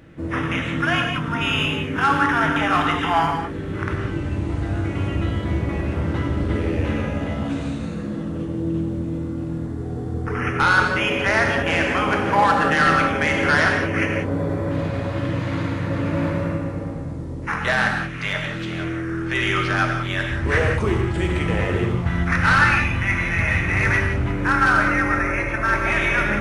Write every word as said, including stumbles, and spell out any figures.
Explain to me how we're gonna get all this home. I'm detached and moving toward the derelict spacecraft. God damn it, Jim. Video's out again. Well, quit picking at it. I ain't picking at it, damn it. I'm out here with a hitch in my head.